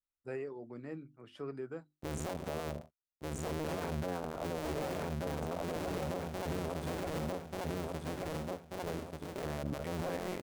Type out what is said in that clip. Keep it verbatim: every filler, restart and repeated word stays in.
زي اوبونين والشغل ده. بالظبط اه. بالظبط واحد بقى انا واحد بقى انا واحد بقى